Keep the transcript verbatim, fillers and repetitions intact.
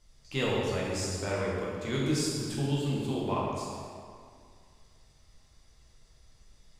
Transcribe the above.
skills, I guess is a better way to put it. Do you have this, the tools in the toolbox